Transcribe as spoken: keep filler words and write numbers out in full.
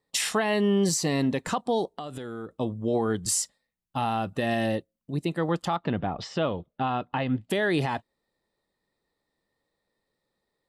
trends and a couple other awards uh, that we think are worth talking about. So uh, I am very happy